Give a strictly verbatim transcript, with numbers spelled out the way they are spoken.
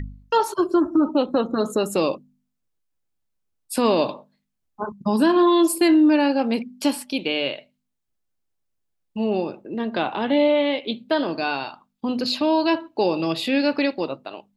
そうそうそうそうそうそうそうそう。そう。あ野沢温泉村がめっちゃ好きで、もうなんかあれ行ったのが、本当小学校の修学旅行だったの。